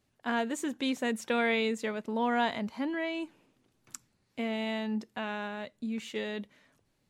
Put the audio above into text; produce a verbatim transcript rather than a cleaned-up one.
Uh, this is B-Side Stories. You're with Laura and Henry. And uh, you should